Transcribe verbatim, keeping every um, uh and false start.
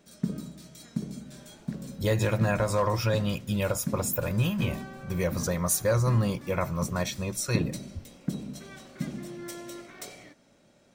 Ядерное разоружение и нераспространение — две взаимосвязанные и равнозначные цели.